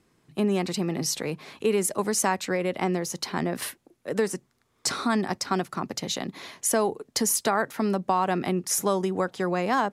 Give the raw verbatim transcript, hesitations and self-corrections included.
in the entertainment industry. It is oversaturated, and there's a ton of there's a ton, a ton of competition. So to start from the bottom and slowly work your way up